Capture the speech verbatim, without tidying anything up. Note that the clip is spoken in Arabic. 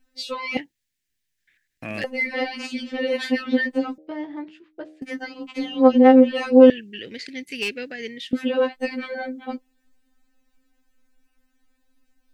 شوية. آه. هنشوف بس كده بالقماش اللي انت جايباه وبعدين نشوف.